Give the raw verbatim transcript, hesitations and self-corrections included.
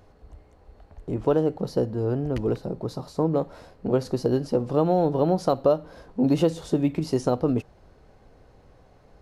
Et voilà à quoi ça donne, voilà à quoi ça ressemble, hein. Donc voilà ce que ça donne, c'est vraiment vraiment sympa. Donc déjà sur ce véhicule c'est sympa, mais